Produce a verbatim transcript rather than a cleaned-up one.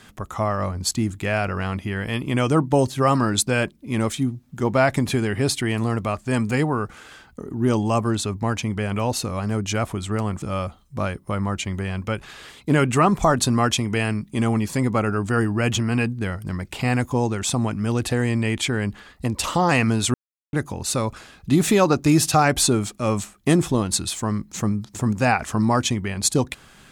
Porcaro and Steve Gadd around here. And, you know, they're both drummers that, you know, if you go back into their history and learn about them, they were real lovers of marching band also. I know Jeff was real uh, by by marching band. But, you know, drum parts in marching band, you know, when you think about it, are very regimented. They're they're mechanical. They're somewhat military in nature. And, and time is critical. So do you feel that these types of, of influences from, from, from that, from marching band, still